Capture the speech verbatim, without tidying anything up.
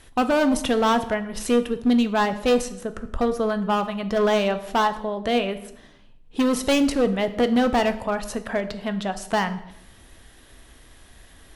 Although Mister Losberne received with many wry faces the proposal involving a delay of five whole days, he was fain to admit that no better course occurred to him just then.